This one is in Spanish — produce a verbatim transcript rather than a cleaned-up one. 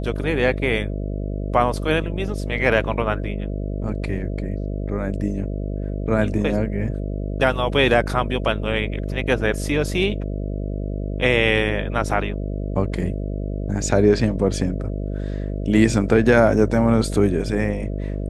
Yo creería que vamos con el mismo, si me quedaría con Ronaldinho. Ok, ok. Ronaldinho. Ronaldinho, Pues ok. ya no pediría cambio para el nueve. Tiene que ser sí o sí eh, Nazario. Ok. Nazario cien por ciento. Listo, entonces ya, ya tenemos los tuyos. Eh.